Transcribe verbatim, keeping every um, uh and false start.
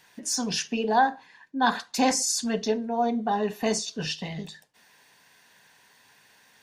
Spitzenspieler nach Tests mit dem neuen Ball festgestellt.